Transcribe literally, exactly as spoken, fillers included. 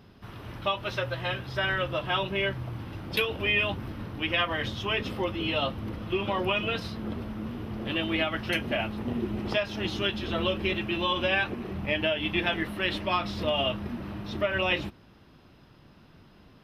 compass at the center of the helm here, tilt wheel, we have our switch for the uh, Lewmar windlass, and then we have our trim tabs. Accessory switches are located below that, and uh, you do have your fish box uh, spreader lights